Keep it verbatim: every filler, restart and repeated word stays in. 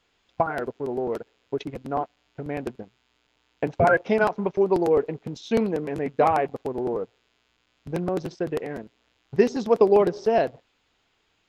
fire before the Lord, which he had not commanded them. And fire came out from before the Lord and consumed them, and they died before the Lord. Then Moses said to Aaron, "This is what the Lord has said.